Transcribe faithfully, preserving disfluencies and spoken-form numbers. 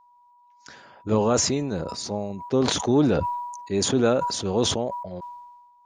Leurs racines sont old school et cela se ressent en